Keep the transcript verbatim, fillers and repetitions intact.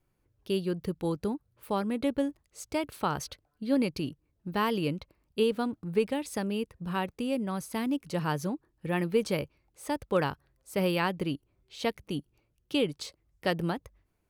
के युद्धपोतों Formidable, Steadfast, unity, Valiant एवं vigour समेत भारतीय नौसैनिक जहाज़ों रणविजय, सतपुड़ा, सह्याद्री, शक्ति, किर्च, कदमत